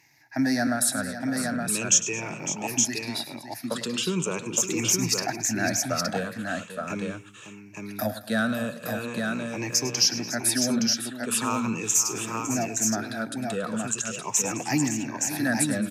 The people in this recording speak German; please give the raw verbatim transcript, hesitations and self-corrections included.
haben wir ja mal haben wir ja mal ein Mensch, der, äh, offensichtlich, der auf den schönen Seiten des Lebens nicht abgeneigt war, der, war, der ähm, auch gerne, auch gerne an exotische Lokationen gefahren ist, äh, Urlaub gemacht hat, der offensichtlich auch seinen eigenen finanziellen